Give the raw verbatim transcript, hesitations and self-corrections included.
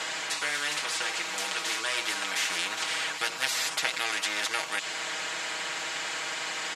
experimental circuit board that we made in the machine, but this technology is not ready.